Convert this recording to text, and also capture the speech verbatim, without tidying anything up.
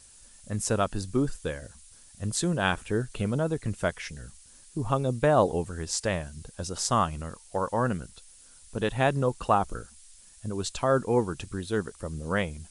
and set up his booth there, and soon after came another confectioner, who hung a bell over his stand as a sign or, or ornament, but it had no clapper, and it was tarred over to preserve it from the rain.